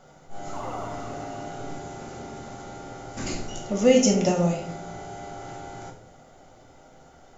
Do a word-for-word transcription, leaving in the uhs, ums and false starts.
выйдем давай